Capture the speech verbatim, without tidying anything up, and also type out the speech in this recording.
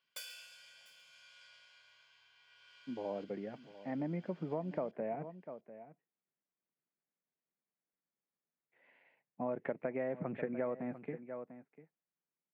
बहुत बढ़िया। एमएमए का फुल फॉर्म क्या होता है यार? क्या होता है यार? और करता क्या है? फंक्शन क्या होते हैं इसके? क्या होते हैं इसके?